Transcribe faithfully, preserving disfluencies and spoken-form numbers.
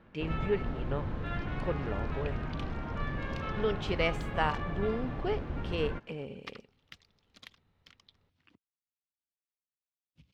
del violino con l'oboe. Non ci resta dunque che eh,